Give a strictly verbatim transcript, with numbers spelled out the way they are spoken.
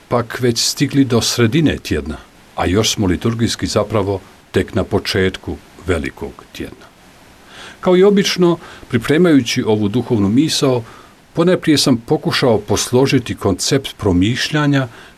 pak već stigli do sredine tjedna, a još smo liturgijski zapravo tek na početku velikog tjedna. Kao i obično, pripremajući ovu duhovnu misao, ponajprije sam pokušao posložiti koncept promišljanja